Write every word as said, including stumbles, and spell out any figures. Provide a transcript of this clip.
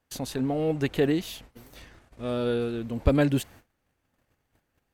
essentiellement décalé. Euh, donc pas mal de